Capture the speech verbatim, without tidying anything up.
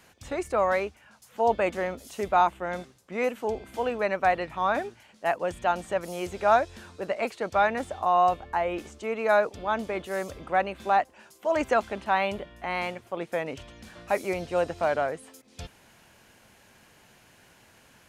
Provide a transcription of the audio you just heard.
Two-storey, four bedroom, two bathroom, beautiful, fully renovated home that was done seven years ago with the extra bonus of a studio, one bedroom, granny flat, fully self-contained and fully furnished. Hope you enjoy the photos.